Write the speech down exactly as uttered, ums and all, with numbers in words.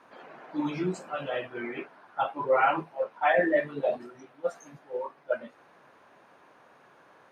To use a library, a program or higher level library must import the dictionary.